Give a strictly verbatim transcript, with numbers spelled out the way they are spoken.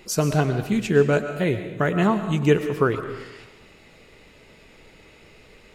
sometime in the future, but hey, right now you can get it for free.